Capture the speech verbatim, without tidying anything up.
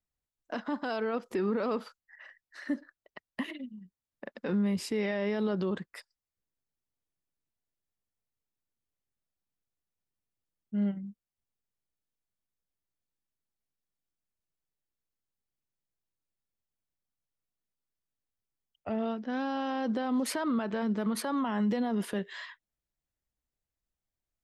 قربت، برافو. ماشي، يلا دورك. مم. اه، ده ده مسمى، ده ده مسمى عندنا في